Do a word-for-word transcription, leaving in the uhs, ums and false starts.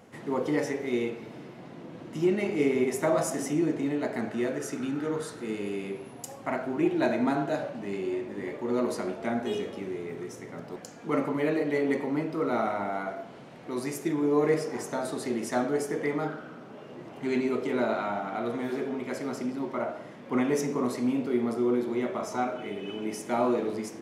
Igual que ella eh, tiene, eh, está abastecido y tiene la cantidad de cilindros eh, para cubrir la demanda de, de acuerdo a los habitantes de aquí de, de este cantón. Bueno, como ya le, le, le comento, la, los distribuidores están socializando este tema. He venido aquí a, la, a, a los medios de comunicación así mismo para ponerles en conocimiento, y más luego les voy a pasar eh, un listado de los distribuidores